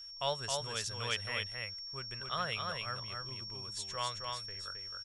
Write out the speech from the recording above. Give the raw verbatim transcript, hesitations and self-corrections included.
All this All noise this annoyed, annoyed Hank, Hank, who had been, who had been eyeing, eyeing the army of Ugabu with strong disfavor.